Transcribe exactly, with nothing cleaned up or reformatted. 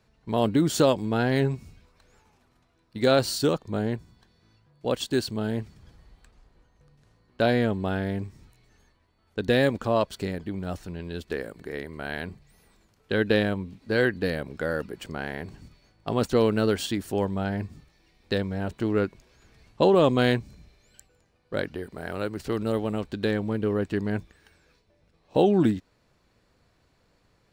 Come on, do something, man. You guys suck, man. Watch this, man. Damn, man. The damn cops can't do nothing in this damn game, man. They're damn, they're damn garbage, man. I'm gonna throw another C four, man. Damn, man, I threw that. Hold on, man. Right there, man. Let me throw another one out the damn window right there, man. Holy